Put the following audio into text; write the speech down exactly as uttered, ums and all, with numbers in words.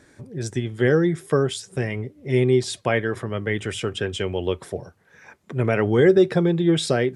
is the very first thing any spider from a major search engine will look for. No matter where they come into your site